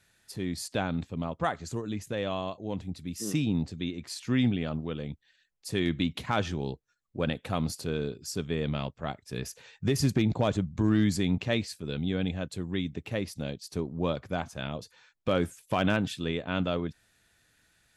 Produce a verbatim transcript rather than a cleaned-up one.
to stand for malpractice, or at least they are wanting to be seen mm. to be extremely unwilling to be casual when it comes to severe malpractice. This has been quite a bruising case for them. You only had to read the case notes to work that out, both financially and I would